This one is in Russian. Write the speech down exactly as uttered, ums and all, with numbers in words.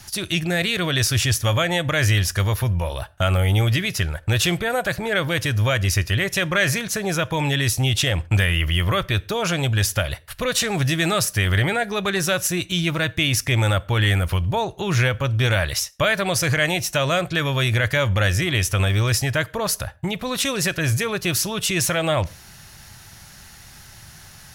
игнорировали существование бразильского футбола. Оно и неудивительно. На чемпионатах мира в эти два десятилетия бразильцы не запомнились ничем, да и в Европе тоже не блистали. Впрочем, в девяностые времена глобализации и европейской монополии на футбол уже подбирались. Поэтому сохранить талантливого игрока в Бразилии становилось не так просто. Не получилось это сделать и в случае с Роналдо.